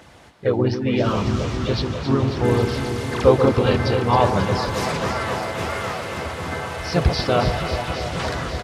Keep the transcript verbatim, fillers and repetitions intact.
It was the, um, just room full of Bokoblins and Moblins. Simple stuff.